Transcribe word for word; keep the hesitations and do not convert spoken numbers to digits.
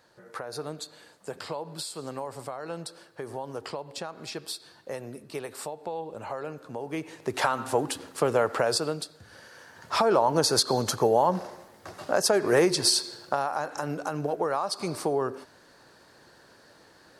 President, the clubs from the north of Ireland who've won the club championships in Gaelic football, in hurling, camogie, they can't vote for their president. How long is this going to go on? It's outrageous. Uh, and, and what we're asking for